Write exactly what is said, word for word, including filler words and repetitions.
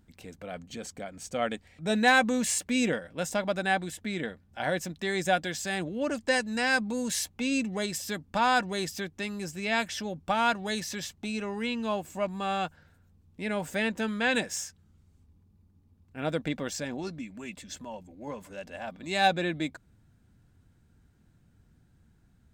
kids, but I've just gotten started. The Naboo Speeder. Let's talk about the Naboo Speeder. I heard some theories out there saying, what if that Naboo Speed Racer, Pod Racer thing is the actual Pod Racer Speederingo from, uh, you know, Phantom Menace? And other people are saying, well, it'd be way too small of a world for that to happen. Yeah, but it'd be